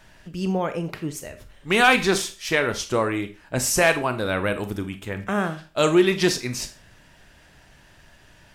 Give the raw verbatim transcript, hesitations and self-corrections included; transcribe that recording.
be more inclusive. May I just share a story, a sad one that I read over the weekend? Uh. A religious... Ins-